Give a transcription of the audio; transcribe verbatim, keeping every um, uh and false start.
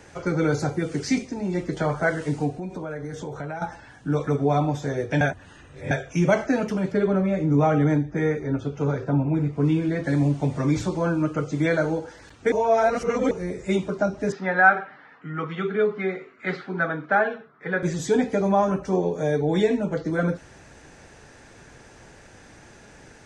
Parte de los desafíos que existen y hay que trabajar en conjunto para que eso ojalá lo, lo podamos eh, tener. Eh, y parte de nuestro Ministerio de Economía, indudablemente, eh, nosotros estamos muy disponibles, tenemos un compromiso con nuestro archipiélago, pero a nosotros eh, es importante señalar lo que yo creo que es fundamental en las decisiones que ha tomado nuestro eh, gobierno, particularmente